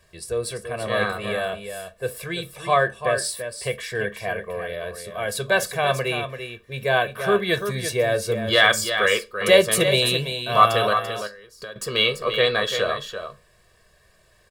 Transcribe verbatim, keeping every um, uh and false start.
Those are kind of yeah, like the uh, the, uh, the three-part three best, best picture, picture category. category. So, all right, so best, uh, so comedy, best comedy, we got, we got Curb Your Enthusiasm. Enthusiasm. Yes, yes, great, great. Dead to Me. Dead to Me. Uh, Dead to Me. Okay, nice show.